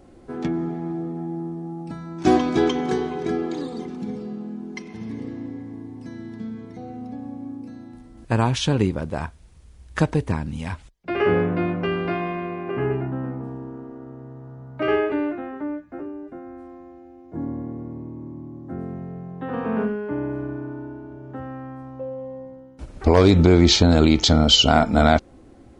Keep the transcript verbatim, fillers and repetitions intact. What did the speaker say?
Raša livada, kapetanija. Plovidbe više ne liče na, ša, na naš